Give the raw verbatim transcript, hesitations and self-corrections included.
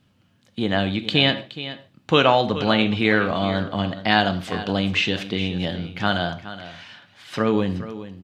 You know, you can't can't put all the blame here on, on Adam for blame shifting and kind of throwing